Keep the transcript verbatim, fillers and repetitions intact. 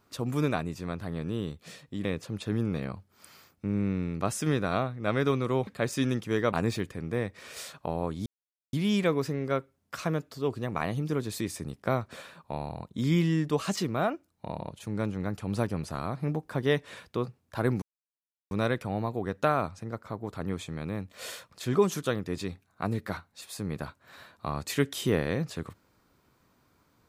전부는 아니지만 당연히 이게 참 재밌네요. 음, 맞습니다. 남의 돈으로 갈 수 있는 기회가 많으실 텐데 어, 일이라고 생각하면 또 그냥 마냥 힘들어질 수 있으니까 어, 일도 하지만 어, 중간중간 겸사겸사 행복하게 또 다른 문화를 경험하고 오겠다 생각하고 다녀오시면은 즐거운 출장이 되지 않을까 싶습니다. 어, 튀르키예 즐겁